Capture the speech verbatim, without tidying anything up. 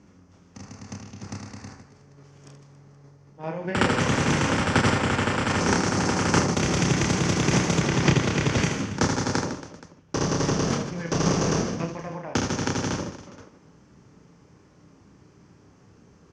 मारो बे।